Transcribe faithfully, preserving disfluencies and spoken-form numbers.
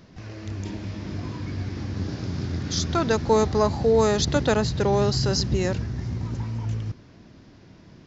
что такое плохое что то расстроился сбер